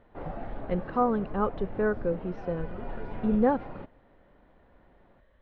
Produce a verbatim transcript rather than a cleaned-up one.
And calling out to Ferko, he said, "Enough!